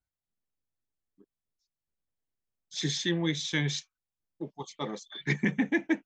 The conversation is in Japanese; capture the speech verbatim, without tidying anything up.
失神も一瞬し起こしたらしくて